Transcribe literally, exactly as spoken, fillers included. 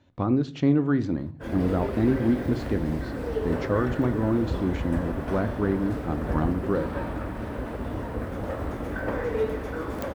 Upon this chain of reasoning, and without any weak misgivings, they charged my groaning solution with a black raven on a ground of red.